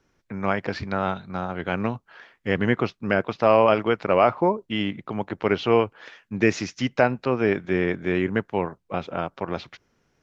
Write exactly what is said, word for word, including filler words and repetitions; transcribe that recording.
no hay casi nada, nada vegano. Eh, a mí me, cos- me ha costado algo de trabajo y como que por eso desistí tanto de, de- de irme por, a- a- por las